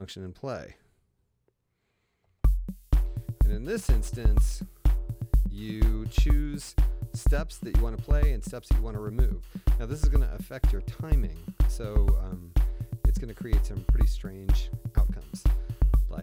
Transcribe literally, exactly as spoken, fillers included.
function in play. And in this instance, you choose steps that you want to play and steps that you want to remove. Now this is going to affect your timing, so um, it's going to create some pretty strange outcomes.